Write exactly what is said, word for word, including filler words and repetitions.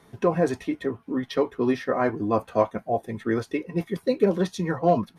Don't hesitate to reach out to Alicia or I. We love talking all things real estate. And if you're thinking of listing your home,